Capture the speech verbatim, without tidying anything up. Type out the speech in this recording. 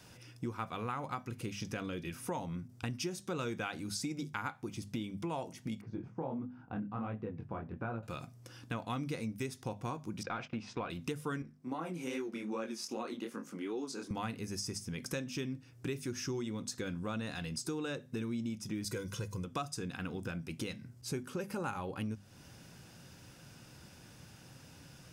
You'll have allow applications downloaded from, and just below that you'll see the app which is being blocked because it's from an unidentified developer. Now I'm getting this pop-up which is actually slightly different. Mine here will be worded slightly different from yours as mine is a system extension, but if you're sure you want to go and run it and install it, then all you need to do is go and click on the button and it will then begin. So click allow and